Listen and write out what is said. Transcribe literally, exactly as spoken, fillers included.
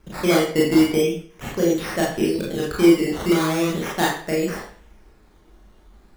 Yes, the D D, screamed Stucky with an accusing smile on his fat face.